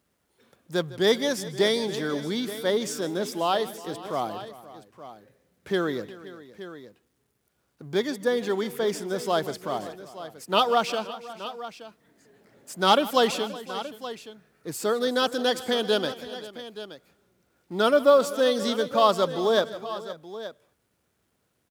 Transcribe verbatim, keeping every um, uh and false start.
The biggest danger we face in this life is pride. Period. The biggest danger we face in this life is pride. It's not Russia. It's not inflation. It's certainly not the next pandemic. None of those things even cause a blip